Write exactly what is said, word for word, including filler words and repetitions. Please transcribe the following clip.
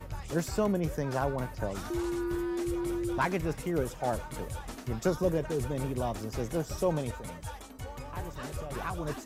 There's so many things I want to tell you. I could just hear his heart to it. You just look at those men he loves and says, there's so many things. I just want to tell you, I want to